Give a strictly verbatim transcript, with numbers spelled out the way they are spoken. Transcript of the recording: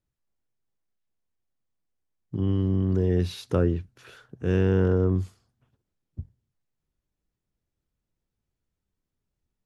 مم، ماشي طيب. أم...